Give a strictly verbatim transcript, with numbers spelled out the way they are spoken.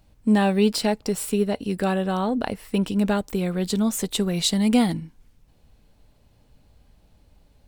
Now recheck to see that you got it all by thinking about the original situation again.